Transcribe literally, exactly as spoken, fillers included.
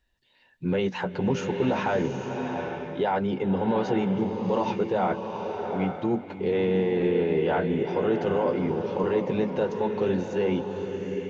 ما يتحكموش في كل حاجة. يعني ان هم مثلا يدوك براح بتاعك، ويدوك آه، يعني حرية الرأي وحرية اللي انت تفكر ازاي.